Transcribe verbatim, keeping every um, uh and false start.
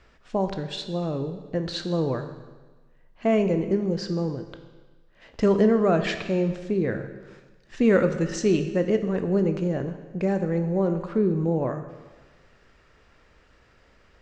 falter slow and slower, hang an endless moment, till in a rush came fear, fear of the sea that it might win again, gathering one crew more.